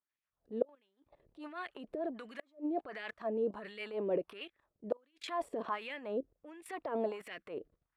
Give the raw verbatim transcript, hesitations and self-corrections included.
लोणी किंवा इतर दुग्धजन्य पदार्थांनी भरलेले मडके दोरीच्या सहाय्याने उंच टांगले जाते.